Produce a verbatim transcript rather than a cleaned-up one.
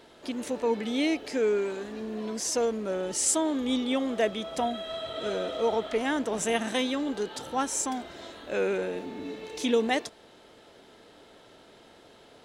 Il ne faut pas oublier que nous sommes cent millions d'habitants euh, européens dans un rayon de trois cents euh, kilomètres.